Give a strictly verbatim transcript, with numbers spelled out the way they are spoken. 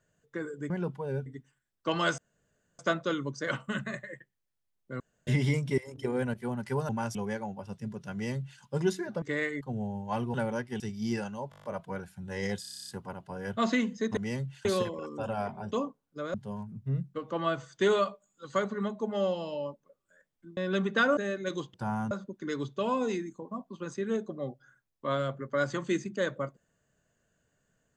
Que, de, me lo puede ver. ¿Cómo es tanto el boxeo? Qué bien, qué bien, qué bueno, qué bueno, qué bueno más lo vea como pasatiempo también, o inclusive también que, como algo, la verdad que seguido, ¿no? Para poder defenderse, para poder no, sí, sí, también te digo, no sé, para a, la verdad, uh-huh. Como te digo, fue primero como lo invitaron, le gustó, Tan... porque le gustó y dijo, no, pues me sirve como para preparación física y aparte